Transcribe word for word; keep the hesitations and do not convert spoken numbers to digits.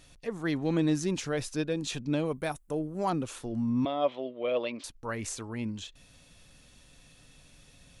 Every woman is interested and should know about the wonderful Marvel Whirling Spray Syringe.